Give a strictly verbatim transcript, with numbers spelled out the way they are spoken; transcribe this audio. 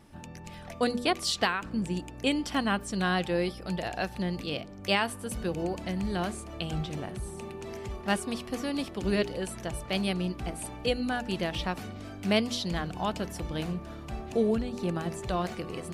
Und jetzt starten sie international durch und eröffnen ihr erstes Büro in Los Angeles. Was mich persönlich berührt ist, dass Benjamin es immer wieder schafft, Menschen an Orte zu bringen, ohne jemals dort gewesen